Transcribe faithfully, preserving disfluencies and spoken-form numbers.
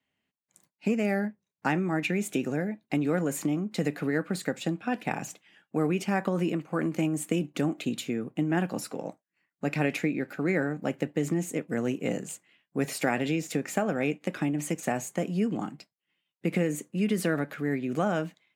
Hey there, I'm Marjorie Stiegler, and you're listening to the Career Prescription Podcast, where we tackle the important things they don't teach you in medical school, like how to treat your career like the business it really is, with strategies to accelerate the kind of success that you want. Because you deserve a career you love,